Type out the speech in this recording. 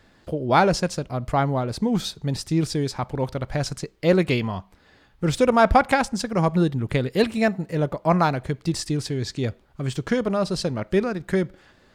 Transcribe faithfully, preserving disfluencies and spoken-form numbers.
Pro Wireless headset og en Prime Wireless mus, men SteelSeries har produkter, der passer til alle gamere. Vil du støtte mig i podcasten, så kan du hoppe ned i din lokale Elgiganten, eller gå online og købe dit SteelSeries gear. Og hvis du køber noget, så send mig et billede af dit køb,